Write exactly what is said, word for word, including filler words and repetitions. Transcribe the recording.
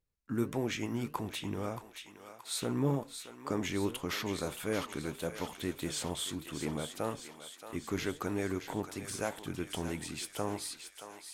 Le bon génie continua. Seulement, comme j'ai autre chose à faire que de t'apporter tes cent sous tous les matins, et que je connais le compte exact de ton existence,